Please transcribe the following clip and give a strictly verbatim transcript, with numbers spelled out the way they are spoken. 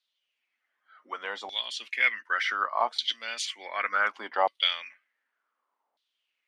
When there is a loss of cabin pressure, oxygen masks will automatically drop down.